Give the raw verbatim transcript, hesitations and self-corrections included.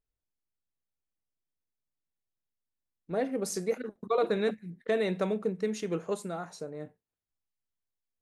ماشي، بس دي حاجة غلط ان انت تتخانق، انت ممكن تمشي بالحسنى احسن يعني.